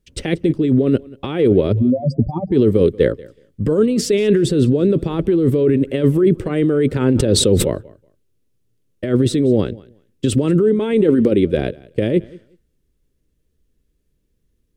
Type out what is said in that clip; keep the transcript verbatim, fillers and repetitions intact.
technically won Iowa. He lost the popular vote there. Bernie Sanders has won the popular vote in every primary contest so far. Every single one. Just wanted to remind everybody of that, okay?